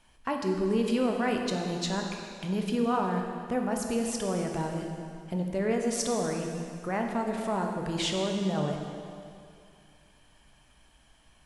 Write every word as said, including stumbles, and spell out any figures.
I do believe you are right, Johnny Chuck, and if you are, there must be a story about it. And if there is a story, Grandfather Frog will be sure to know it.